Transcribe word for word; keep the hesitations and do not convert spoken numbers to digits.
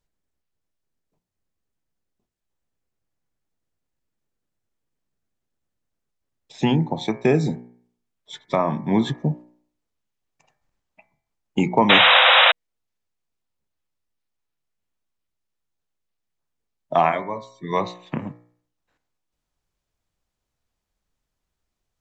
Sim, com certeza. Escutar música e comer. Ah, eu gosto, eu gosto.